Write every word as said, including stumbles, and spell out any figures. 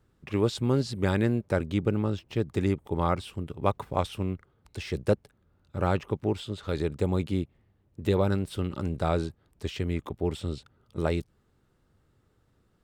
ریوَس منٛز میانٮ۪ن ترغیبن منٛز چھےٚ دلیپ کمار سُنٛد وقف آسُن تہٕ شدت، راج کپور سنٛز حٲضر دماغی، دیو آنند سُنٛد انداز تہٕ شمی کپور سنٛز لایہ۔